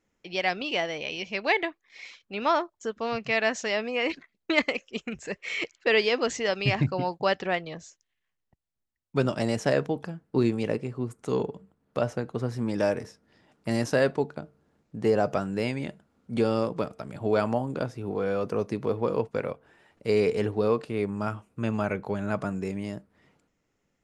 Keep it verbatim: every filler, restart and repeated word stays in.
y era amiga de ella. Y dije, bueno, ni modo, supongo que ahora soy amiga de una niña de quince. Pero ya hemos sido amigas como cuatro años. Bueno, en esa época, uy, mira que justo pasan cosas similares. En esa época de la pandemia, yo, bueno, también jugué Among Us y jugué otro tipo de juegos, pero eh, el juego que más me marcó en la pandemia